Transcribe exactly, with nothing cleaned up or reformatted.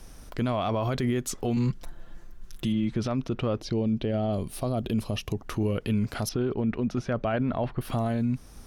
Genau, aber heute geht es um die Gesamtsituation der Fahrradinfrastruktur in Kassel und uns ist ja beiden aufgefallen,